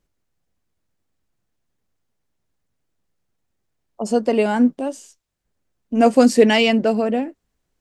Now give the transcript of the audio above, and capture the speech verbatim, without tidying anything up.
O sea, te levantas, no funcionáis en dos horas